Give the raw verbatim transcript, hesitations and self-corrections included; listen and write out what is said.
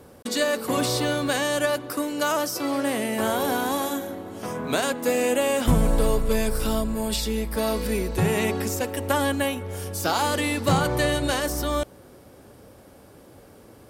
तुझे खुश मैं रखूंगा सोनिया, मैं तेरे होठों पे खामोशी कभी देख सकता नहीं, सारी बातें मैं सुन